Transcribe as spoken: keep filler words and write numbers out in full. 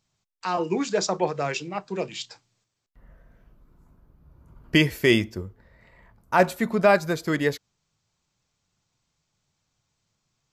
à luz dessa abordagem naturalista. Perfeito. A dificuldade das teorias